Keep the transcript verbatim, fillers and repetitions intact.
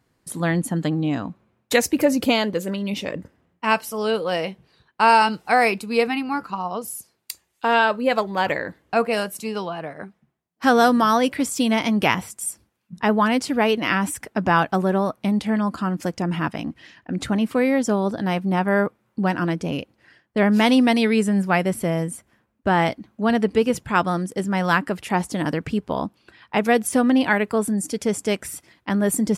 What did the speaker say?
learn something new. Just because you can doesn't mean you should. Absolutely. Um, all right. Do we have any more calls? Uh, we have a letter. Okay, let's do the letter. Hello, Molly, Christina, and guests. I wanted to write and ask about a little internal conflict I'm having. I'm twenty-four years old and I've never went on a date. There are many, many reasons why this is, but one of the biggest problems is my lack of trust in other people. I've read so many articles and statistics and listened to